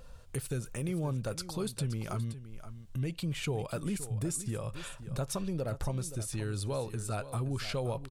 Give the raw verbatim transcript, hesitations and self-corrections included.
If there's anyone if there's that's anyone close that's to me, close I'm, to me I'm making sure, at least, sure, this, at least year, this year, that's something that that's I promised this year as well, is that I will show up